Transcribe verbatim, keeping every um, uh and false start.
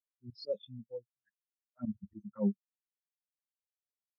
Researching the boyfriend found him through the gold.